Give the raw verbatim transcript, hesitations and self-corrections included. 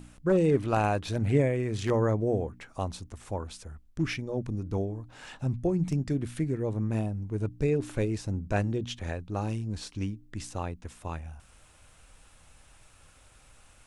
"Brave lads, and here is your reward," answered the forester, pushing open the door and pointing to the figure of a man with a pale face and bandaged head lying asleep beside the fire.